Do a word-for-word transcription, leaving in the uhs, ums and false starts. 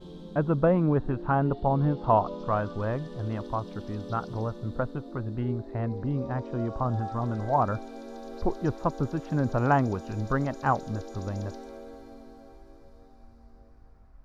As a being with his hand upon his heart, cries Wegg, and the apostrophe is not the less impressive for the being's hand being actually upon his rum and water. Put your supposition into language and bring it out, Mister Venus.